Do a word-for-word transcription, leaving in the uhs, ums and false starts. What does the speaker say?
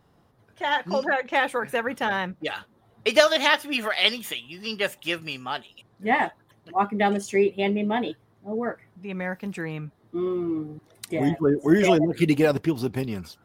Cat, cold hard cash works every time. Yeah. It doesn't have to be for anything. You can just give me money. Yeah. Walking down the street, hand me money. It'll work. The American dream. Mm. Yeah. We're usually, we're usually lucky to get other people's opinions.